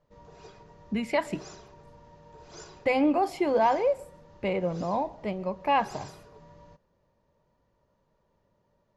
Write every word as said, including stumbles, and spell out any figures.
Dice así: tengo ciudades, pero no tengo casas.